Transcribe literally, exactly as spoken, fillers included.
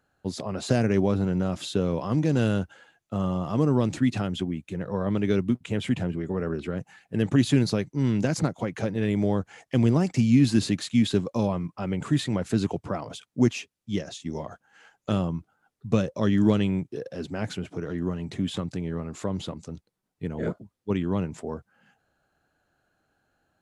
on a Saturday wasn't enough. So I'm going to, uh, I'm going to run three times a week and, or I'm going to go to boot camps three times a week or whatever it is. Right. And then pretty soon it's like, mm, that's not quite cutting it anymore. And we like to use this excuse of, oh, I'm, I'm increasing my physical prowess, which yes, you are. Um, but are you running, as Maximus put it, are you running to something? Are you running from something? You know, yeah. what, what are you running for?